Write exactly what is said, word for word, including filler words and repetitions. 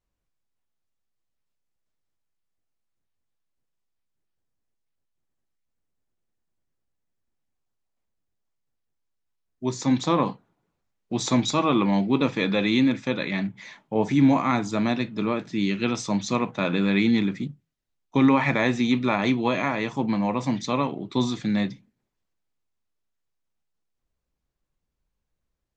والسمسرة والسمسرة اللي موجودة في إداريين الفرق يعني. هو في موقع الزمالك دلوقتي غير السمسرة بتاع الإداريين اللي فيه. كل واحد عايز يجيب لعيب واقع ياخد من وراه سمسرة وطز في النادي.